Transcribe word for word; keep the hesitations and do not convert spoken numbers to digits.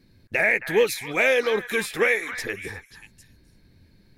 That was well orchestrated.